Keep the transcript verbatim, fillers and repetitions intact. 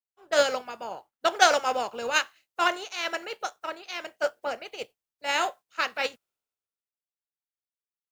ต้องเดินลงมาบอก ต้องเดินลงมาบอกเลยว่า ตอนนี้แอร์มันไม่เปิด ตอนนี้แอร์มันเตอะ เปิดไม่ติด แล้วผ่านไป